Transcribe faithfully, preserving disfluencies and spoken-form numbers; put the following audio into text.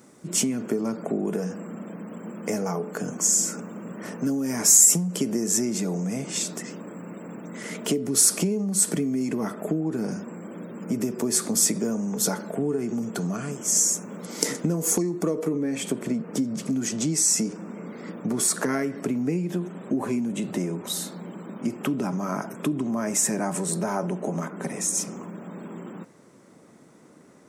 tinha pela cura, ela alcança. Não é assim que deseja o Mestre? Que busquemos primeiro a cura e depois consigamos a cura e muito mais? Não foi o próprio Mestre que nos disse: buscai primeiro o reino de Deus e tudo, amar, tudo mais será-vos dado como acréscimo?